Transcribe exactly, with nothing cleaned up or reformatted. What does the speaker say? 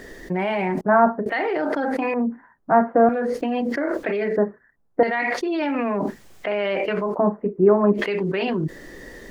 né? Nossa, até eu tô assim, passando assim, surpresa. Será que hum, é, eu vou conseguir um emprego bem